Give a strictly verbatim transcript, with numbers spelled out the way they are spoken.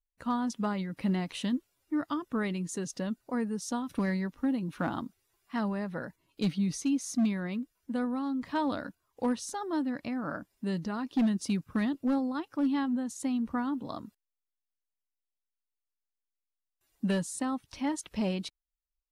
caused by your connection, your operating system, or the software you're printing from. However, if you see smearing, the wrong color, or some other error, the documents you print will likely have the same problem. The self-test page